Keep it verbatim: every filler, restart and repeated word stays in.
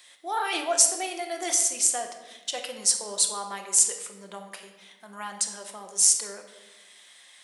"Why, what's the meaning of this?" he said, checking his horse while Maggie slipped from the donkey and ran to her father's stirrup.